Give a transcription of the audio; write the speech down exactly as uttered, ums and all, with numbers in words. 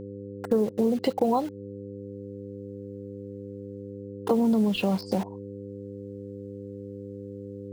그 올림픽 공원? 너무너무 좋았어요.